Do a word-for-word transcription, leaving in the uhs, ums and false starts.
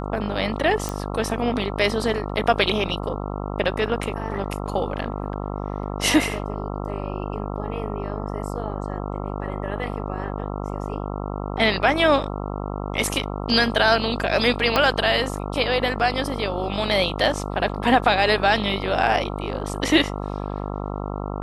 cuando entras, cuesta como mil pesos el, el papel higiénico. Creo que es lo que, ah. lo que cobran. Ah, pero te, te imponen, digamos, eso, o sea, tenés, para entrar tenés que pagar, sí o sí. En el baño, es que no he entrado nunca. Mi primo la otra vez que iba a ir al baño se llevó moneditas para, para pagar el baño y yo, ay, Dios.